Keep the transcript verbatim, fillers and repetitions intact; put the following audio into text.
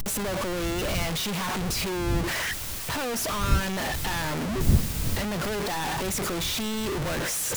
locally, and she happened to post on um, in the group that basically she works